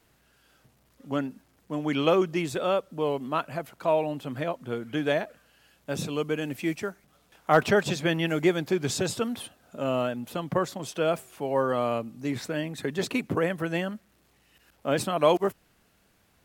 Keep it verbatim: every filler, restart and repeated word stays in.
When when we load these up, we'll might have to call on some help to do that. That's a little bit in the future. Our church has been, you know, giving through the systems uh, and some personal stuff for uh, these things. So just keep praying for them. Uh, it's not over.